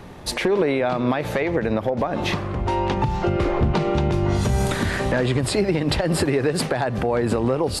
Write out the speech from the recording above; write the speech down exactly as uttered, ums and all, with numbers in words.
It's truly um, my favorite in the whole bunch. Now, as you can see, the intensity of this bad boy is a little